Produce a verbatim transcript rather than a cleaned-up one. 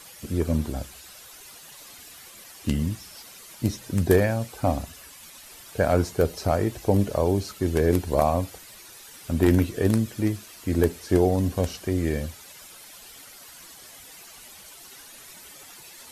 ihrem Blatt. Dies ist der Tag, der als der Zeitpunkt ausgewählt ward, an dem ich endlich die Lektion verstehe.